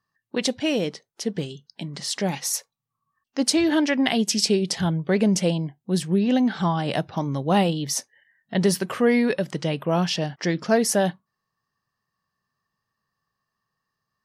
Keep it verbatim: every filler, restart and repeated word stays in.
which appeared to be in distress. The two hundred eighty-two ton brigantine was reeling high upon the waves, and as the crew of the Dei Gratia drew closer,